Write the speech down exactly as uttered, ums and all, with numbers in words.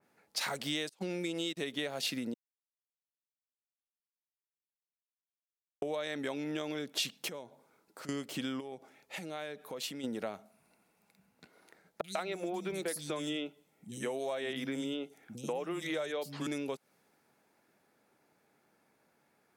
자기의 성민이 되게 하시리니 여호와의 명령을 지켜 그 길로 행할 것임이니라. 땅의 모든 백성이 여호와의 이름이 너를 위하여 부르는 것